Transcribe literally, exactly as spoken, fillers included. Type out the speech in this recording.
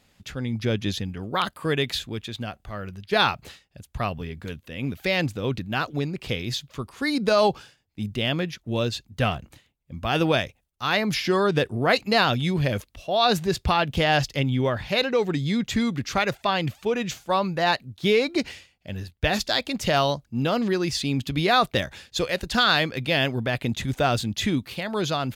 turning judges into rock critics, which is not part of the job. That's probably a good thing. The fans, though, did not win the case. For Creed, though, the damage was done. And by the way, I am sure that right now you have paused this podcast and you are headed over to YouTube to try to find footage from that gig. And as best I can tell, none really seems to be out there. So at the time, again, we're back in two thousand two, cameras on